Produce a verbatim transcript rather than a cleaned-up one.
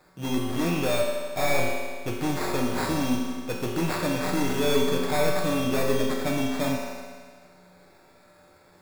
you would render as the beast on the sea, but the beast on the sea is really totality, whether it's coming from